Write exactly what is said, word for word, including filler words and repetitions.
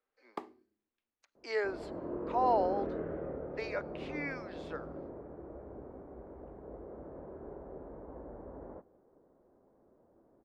is called the accuser.